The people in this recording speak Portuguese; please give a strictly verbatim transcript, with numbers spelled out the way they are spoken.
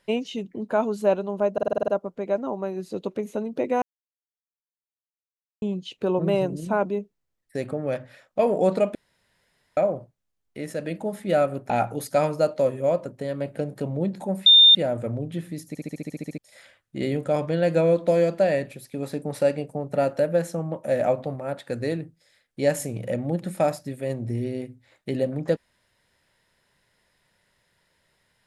Gente, um carro zero não vai dar, dar pra pegar, não, mas eu tô pensando em pegar vinte, pelo menos, Uhum. sabe? Sei como é. Ó, outra opção, esse é bem confiável, tá? Os carros da Toyota têm a mecânica muito confiável, é muito difícil. E aí um carro bem legal é o Toyota Etios, que você consegue encontrar até versão é, automática dele. E assim, é muito fácil de vender, ele é muito